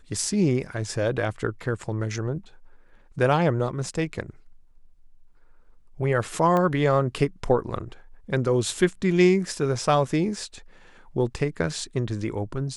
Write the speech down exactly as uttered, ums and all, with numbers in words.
"You see," I said after careful measurement, "that I am not mistaken. We are far beyond Cape Portland, and those fifty leagues to the southeast will take us into the open